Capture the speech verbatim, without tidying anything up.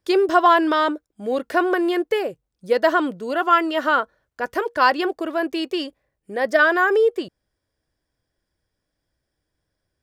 किं भवान् मां मूर्खं मन्यन्ते यदहं दूरवाण्यः कथं कार्यं कुर्वन्तीति न जानामीति?